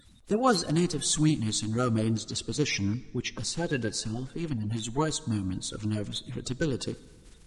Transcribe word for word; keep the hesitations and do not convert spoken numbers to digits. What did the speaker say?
There was a native sweetness in Romaine's disposition which asserted itself even in his worst moments of nervous irritability.